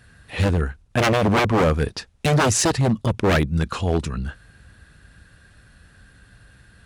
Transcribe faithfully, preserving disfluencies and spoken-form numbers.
Heather, I made rubber of it, and I set him upright in the cauldron.